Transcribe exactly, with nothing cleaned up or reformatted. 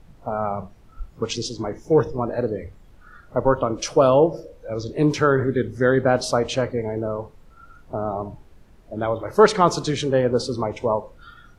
uh, which this is my fourth one editing. I've worked on twelve. I was an intern who did very bad site checking, I know. Um, and that was my first Constitution Day, and this is my twelfth.